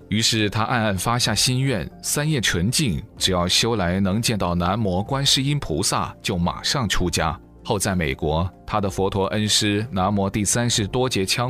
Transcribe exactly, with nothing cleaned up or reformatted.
于是他暗暗发下心愿，三业纯净，只要修来能见到南无观世音菩萨，就马上出家。后在美国，他的佛陀恩师南无第三世多杰羌